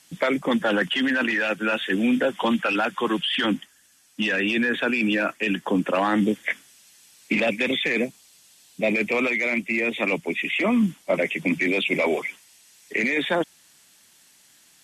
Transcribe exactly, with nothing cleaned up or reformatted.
tal contra la criminalidad, la segunda contra la corrupción, y ahí en esa línea el contrabando, y la tercera, darle todas las garantías a la oposición para que cumpliera su labor. En esa